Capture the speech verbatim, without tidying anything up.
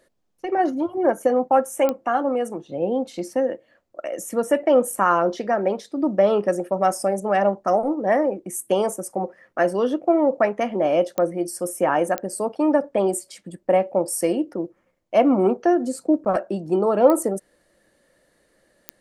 Você imagina, você não pode sentar no mesmo. Gente, isso é- é, se você pensar, antigamente tudo bem que as informações não eram tão, né, extensas como, mas hoje com, com a internet, com as redes sociais, a pessoa que ainda tem esse tipo de preconceito é muita, desculpa, ignorância.